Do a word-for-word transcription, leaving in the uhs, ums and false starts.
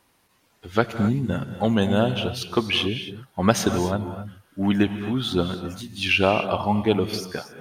Vaknine emménage à Skopje en Macédoine où il épouse Lidija Rangelovska.